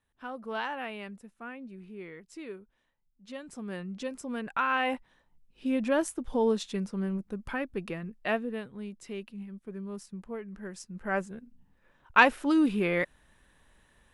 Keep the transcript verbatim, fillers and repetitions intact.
How glad I am to find you here, too. Gentlemen, gentlemen, I... He addressed the Polish gentleman with the pipe again, evidently taking him for the most important person present. I flew here...